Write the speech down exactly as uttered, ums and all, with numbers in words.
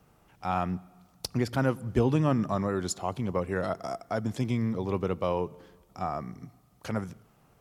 Um, I guess kind of building on, on what we were just talking about here, I, I've been thinking a little bit about um, kind of